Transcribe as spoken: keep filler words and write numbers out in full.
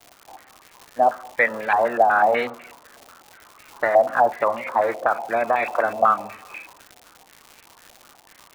นับเป็นหลายหลายแสนอสงไขยกับแล้วได้กระมัง